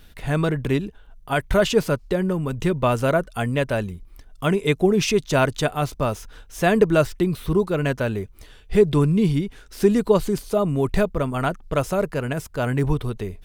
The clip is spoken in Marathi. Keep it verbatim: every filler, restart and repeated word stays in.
हॅमर ड्रिल अठराशे सत्त्याण्णऊ मध्ये बाजारात आणण्यात आली आणि एकोणीसशे चारच्या आसपास सँडब्लास्टिंग सुरू करण्यात आले, हे दोन्हीही सिलिकॉसिसचा मोठ्या प्रमाणात प्रसार करण्यास कारणीभूत होते.